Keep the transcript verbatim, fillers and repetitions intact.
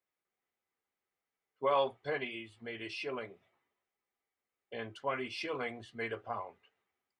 Twelve pennies made a shilling, and twenty shillings made a pound.